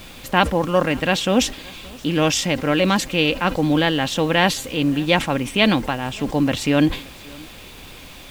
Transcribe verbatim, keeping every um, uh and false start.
Está por los retrasos y los eh, problemas que acumulan las obras en Villa Fabriciano para su conversión